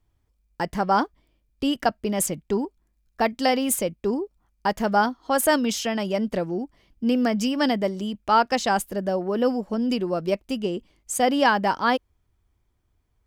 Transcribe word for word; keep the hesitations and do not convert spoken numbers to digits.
ಅಥವಾ ಟೀಕಪ್ಪಿನ set, cutlery set ಅಥವಾ ಹೊಸ ಮಿಶ್ರಣ ಯಂತ್ರವು ನಿಮ್ಮ ಜೀವನದಲ್ಲಿ ಪಾಕಶಾಸ್ತ್ರದ ಒಲವು ಹೊಂದಿರುವ ವ್ಯಕ್ತಿಗೆ ಸರಿಯಾದ ಆಯ್ಕೆಯಾಗಿದೆ.